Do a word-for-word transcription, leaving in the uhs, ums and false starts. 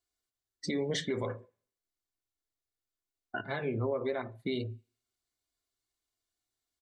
تيو مش كليفر. هل هو بيلعب في